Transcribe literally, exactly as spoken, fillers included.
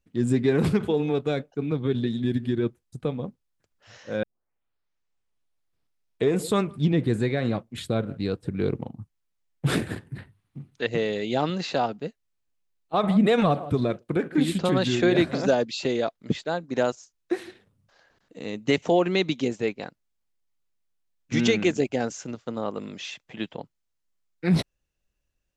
Gezegen olup olmadığı hakkında böyle ileri geri atıp tutamam. Ee, en son yine gezegen yapmışlardı diye hatırlıyorum ama. Ee, yanlış abi. Abi yine mi attılar? Bırakın şu Plüton'a çocuğu şöyle ya. güzel bir şey yapmışlar. Biraz e, deforme bir gezegen. Cüce Hmm. gezegen sınıfına alınmış Plüton.